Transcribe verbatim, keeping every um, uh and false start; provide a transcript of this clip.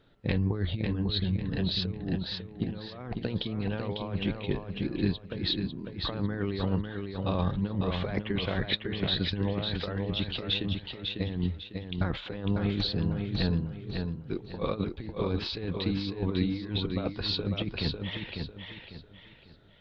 And we're humans, and, and, and so, and so, you know, our thinking and our logic is based primarily on a number of factors: our experiences in life, our education, and, and our families, and and and the other people have said to you over the years about the subject. And,